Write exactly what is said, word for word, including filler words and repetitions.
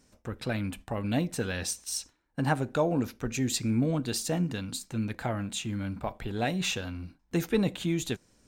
proclaimed pronatalists and have a goal of producing more descendants than the current human population, they've been accused of